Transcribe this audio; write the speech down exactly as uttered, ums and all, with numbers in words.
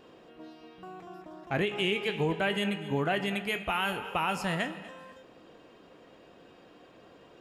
अरे एक घोड़ा जिन घोड़ा जिनके पास पास है